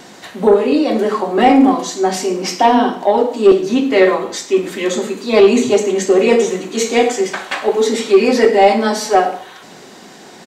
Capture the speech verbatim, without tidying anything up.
Μπορεί ενδεχομένως να συνιστά ό,τι εγκύτερο στην φιλοσοφική αλήθεια, στην ιστορία της δυτικής σκέψης, όπως ισχυρίζεται ένας